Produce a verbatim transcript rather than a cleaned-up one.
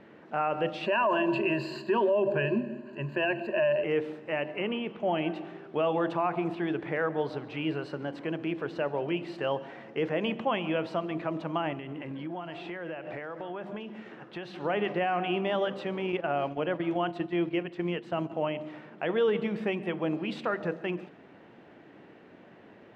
Uh, the challenge is still open. In fact, uh, if at any point, well, we're talking through the parables of Jesus, and that's going to be for several weeks still. If any point you have something come to mind and, and you want to share that parable with me, just write it down, email it to me, um, whatever you want to do, give it to me at some point. I really do think that when we start to think